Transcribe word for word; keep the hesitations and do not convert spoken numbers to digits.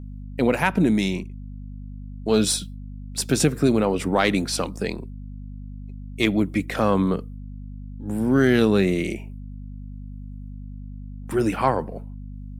And what happened to me was specifically when I was writing something, it would become really, really horrible.